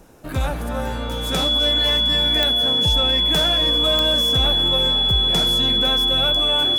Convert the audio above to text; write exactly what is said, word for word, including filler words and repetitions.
Как твоим теплым летним ветром, что играет в волосах твоих, я всегда с тобой.